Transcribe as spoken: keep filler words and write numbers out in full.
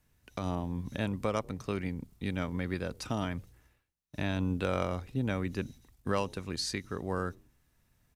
um, and but up including, you know, maybe that time. And, uh, you know, he did relatively secret work.